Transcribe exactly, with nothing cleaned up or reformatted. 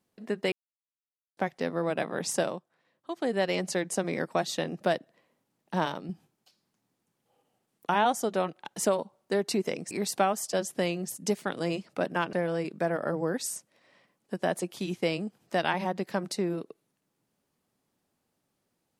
that they perspective or whatever. So hopefully that answered some of your question. But um, I also don't, so there are two things. Your spouse does things differently, but not necessarily better or worse. That that's a key thing that I had to come to